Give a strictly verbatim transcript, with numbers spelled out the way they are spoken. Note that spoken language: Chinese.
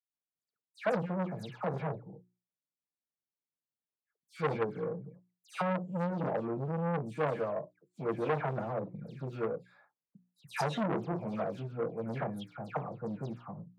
还有就是感觉差不太多，是这个他跟老伦敦这个，我觉得还蛮好听的，就是还是有不同的，就是我能感觉出来法更正常。